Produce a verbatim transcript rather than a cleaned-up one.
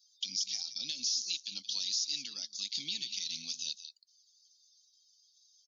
cabin and sleep in a place indirectly communicating with it.